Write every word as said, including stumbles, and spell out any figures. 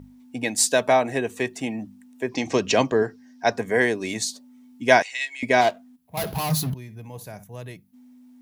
He can step out and hit a fifteen, fifteen-foot jumper at the very least. You got him. You got quite possibly the most athletic